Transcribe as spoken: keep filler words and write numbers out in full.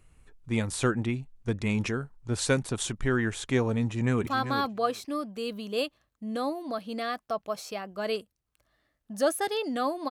The uncertainty, the danger, the sense of superior skill and ingenuity. गुफामा Vaishno देवीले नौ महिना तपस्या गरे। जसरी नौ